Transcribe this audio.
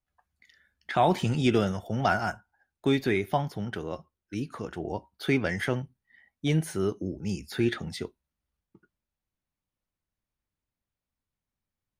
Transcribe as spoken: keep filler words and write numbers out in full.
朝廷议论红丸案，归罪方从哲、李可灼、崔文生，因此忤逆崔成秀。